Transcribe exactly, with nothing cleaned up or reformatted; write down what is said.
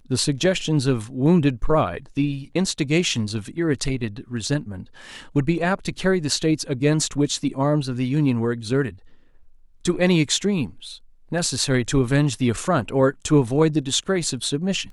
the suggestions of wounded pride, the instigations of irritated resentment, would be apt to carry the states against which the arms of the Union were exerted to any extremes necessary to avenge the affront or to avoid the disgrace of submission.